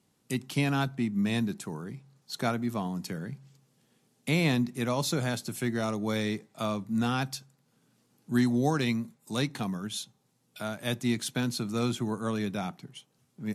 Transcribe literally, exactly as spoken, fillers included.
it cannot be mandatory. It's got to be voluntary. And it also has to figure out a way of not rewarding latecomers uh, at the expense of those who were early adopters. I mean,